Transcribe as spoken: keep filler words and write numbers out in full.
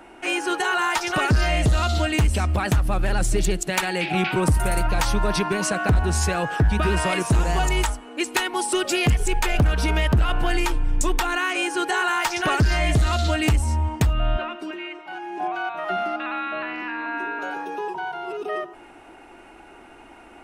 Isso da lágrima, só polícia. Que a paz na favela seja eterna, alegria e prospere. Que a chuva de bênção caia do céu, que Deus olhe por ela. Extremo sul de S P, grão de metrópole. O paraíso da lágrima, Paraisópolis.